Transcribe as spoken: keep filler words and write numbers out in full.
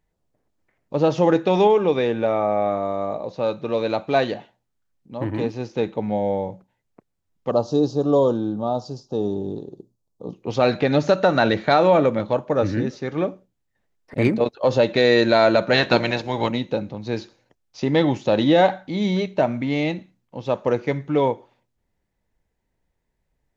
O sea, sobre todo lo de la, o sea, de lo de la playa, ¿no? Que Ujú. es este como, por así decirlo, el más este, o, o sea, el que no está tan alejado, a lo mejor, por así Ujú. decirlo. Sí. Entonces, o sea, y que la, la playa también es muy bonita, entonces sí me gustaría. Y también, o sea, por ejemplo,